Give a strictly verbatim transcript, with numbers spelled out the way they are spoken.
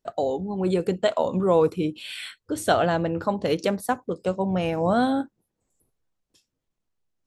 ổn không, bây giờ kinh tế ổn rồi thì cứ sợ là mình không thể chăm sóc được cho con mèo á.